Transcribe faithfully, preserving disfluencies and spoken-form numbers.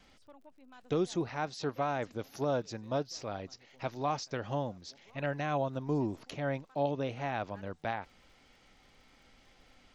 Those who have survived the floods and mudslides have lost their homes and are now on the move, carrying all they have on their back.